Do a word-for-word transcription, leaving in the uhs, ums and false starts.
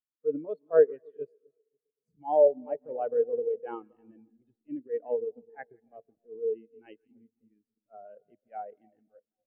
For the most part, it's just small micro libraries all the way down, and then you just integrate all of those and package them up into a really nice, easy to use uh, A P I in Ember.